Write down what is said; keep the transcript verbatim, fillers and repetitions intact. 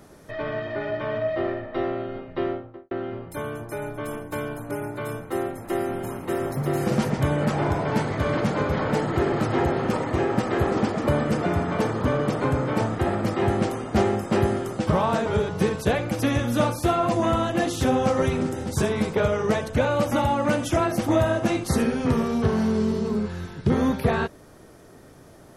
Private detectives are so unassuring. Cigarette girls are untrustworthy too. Who can